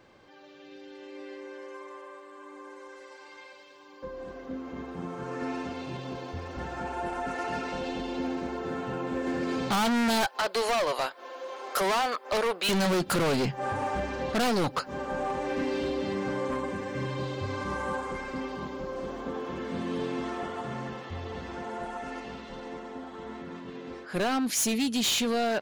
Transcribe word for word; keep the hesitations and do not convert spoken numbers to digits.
Анна Адувалова. Клан Рубиновой крови. Пролог. Храм Всевидящего